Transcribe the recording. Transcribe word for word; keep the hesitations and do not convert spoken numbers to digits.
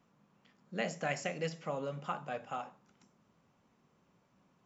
Let's dissect this problem part by part.